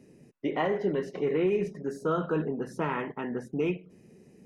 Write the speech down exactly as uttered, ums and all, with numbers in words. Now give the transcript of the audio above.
The alchemist erased the circle in the sand and the snake